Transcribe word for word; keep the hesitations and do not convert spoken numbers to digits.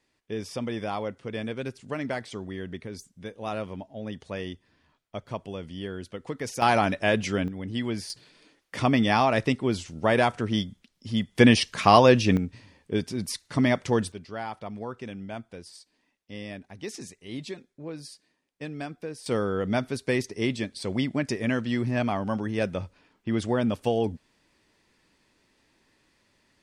is somebody that I would put in. But it's running backs are weird because a lot of them only play a couple of years. But quick aside on Edgerrin, when he was coming out, I think it was right after he, he finished college and it's, it's coming up towards the draft. I'm working in Memphis and I guess his agent was in Memphis or a Memphis based agent. So we went to interview him. I remember he had the, he was wearing the full